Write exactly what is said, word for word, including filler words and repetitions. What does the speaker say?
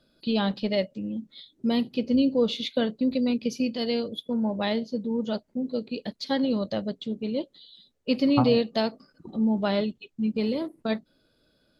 की आंखें रहती हैं। मैं कितनी कोशिश करती हूँ कि मैं किसी तरह उसको मोबाइल से दूर रखूं, क्योंकि अच्छा नहीं होता है बच्चों के लिए इतनी हाँ, देर तक मोबाइल देखने के लिए। बट